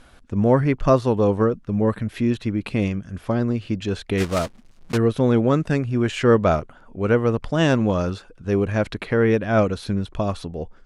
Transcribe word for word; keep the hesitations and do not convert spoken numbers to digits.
The more he puzzled over it, the more confused he became, and finally he just gave up. There was only one thing he was sure about. Whatever the plan was, they would have to carry it out as soon as possible.